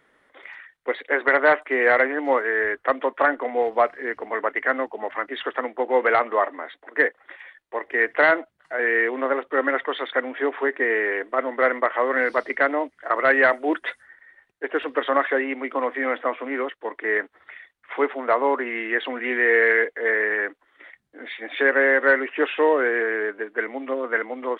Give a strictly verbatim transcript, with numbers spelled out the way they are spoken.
Pues es verdad que ahora mismo eh, tanto Trump como, eh, como el Vaticano, como Francisco, están un poco velando armas. ¿Por qué? Porque Trump, eh, una de las primeras cosas que anunció fue que va a nombrar embajador en el Vaticano a Brian Burch. Este es un personaje ahí muy conocido en Estados Unidos porque fue fundador y es un líder, eh, sin ser religioso, eh, de, del mundo del mundo